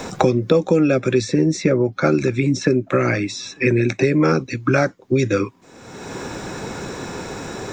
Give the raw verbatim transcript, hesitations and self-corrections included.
Contó con la presencia vocal de Vincent Price en el tema de Black Widow.